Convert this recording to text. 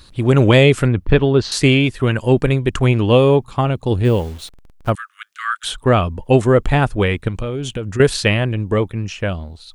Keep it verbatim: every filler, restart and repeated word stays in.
He went away from the pitiless sea through an opening between low conical hills, covered with dark scrub, over a pathway composed of drift sand and broken shells.